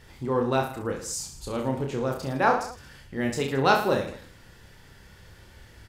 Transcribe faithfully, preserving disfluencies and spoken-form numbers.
your left wrist. So everyone put your left hand out. You're going to take your left leg.